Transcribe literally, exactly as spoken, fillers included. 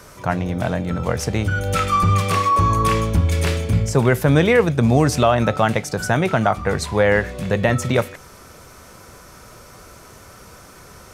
Carnegie Mellon University. So we're familiar with the Moore's law in the context of semiconductors, where the density of